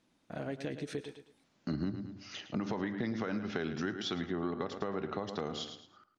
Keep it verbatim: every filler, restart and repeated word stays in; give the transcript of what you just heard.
er rigtig, rigtig fedt. Mm-hmm. Og nu får vi ikke penge for at anbefale drip, så vi kan jo godt spørge, hvad det koster os.